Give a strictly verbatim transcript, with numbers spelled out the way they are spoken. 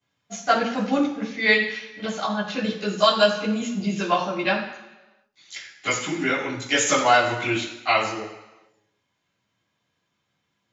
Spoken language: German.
uns damit verbunden fühlen und das auch natürlich besonders genießen diese Woche wieder. Das tun wir und gestern war ja wirklich, also